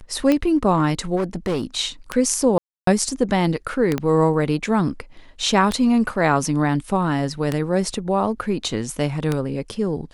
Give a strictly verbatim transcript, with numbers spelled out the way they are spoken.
Sweeping by toward the beach, Chris saw most of the bandit crew were already drunk, shouting and carousing around fires where they roasted wild creatures they had earlier killed.